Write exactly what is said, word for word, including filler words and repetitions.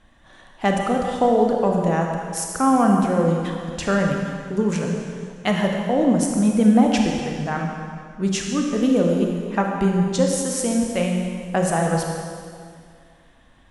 had got hold of that scoundrelly attorney, Luzhin, and had almost made a match between them, which would really have been just the same thing as I was